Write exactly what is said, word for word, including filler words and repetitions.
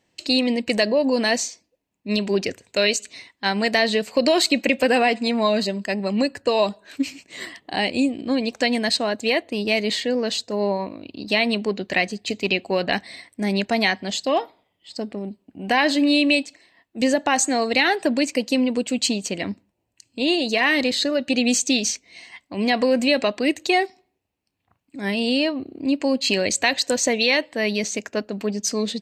Именно педагога у нас не будет. То есть мы даже в художке преподавать не можем. Как бы мы кто? И ну, никто не нашел ответ, и я решила, что я не буду тратить четыре года на непонятно что, чтобы даже не иметь безопасного варианта быть каким-нибудь учителем. И я решила перевестись. У меня было две попытки, и не получилось. Так что совет, если кто-то будет слушать